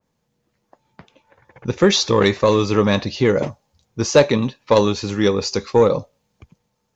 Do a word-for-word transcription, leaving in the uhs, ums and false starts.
The first story follows a romantic hero; the second follows his realistic foil.